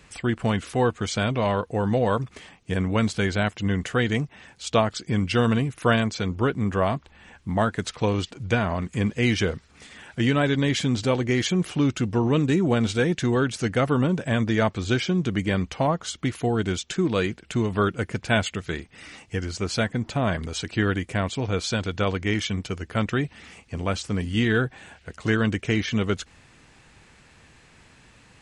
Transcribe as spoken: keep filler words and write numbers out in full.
three point four percent or, or more in Wednesday's afternoon trading. Stocks in Germany, France, and Britain dropped. Markets closed down in Asia. A United Nations delegation flew to Burundi Wednesday to urge the government and the opposition to begin talks before it is too late to avert a catastrophe. It is the second time the Security Council has sent a delegation to the country in less than a year, a clear indication of its